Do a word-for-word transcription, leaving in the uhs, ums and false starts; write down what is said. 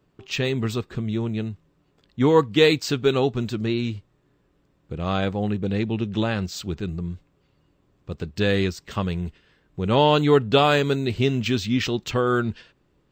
chambers of communion. Your gates have been opened to me, but I have only been able to glance within them. But the day is coming when on your diamond hinges ye shall turn,